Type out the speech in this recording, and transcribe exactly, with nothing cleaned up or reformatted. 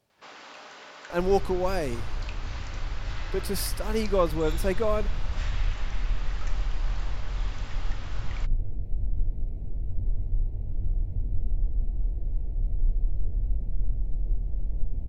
and walk away. But to study God's word and say, God,